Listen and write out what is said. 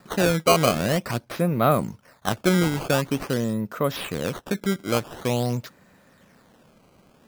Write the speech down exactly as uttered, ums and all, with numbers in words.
태연빠마의 같은 마음, 악동 뮤지션 피처링 크러쉬의 스티키 러브송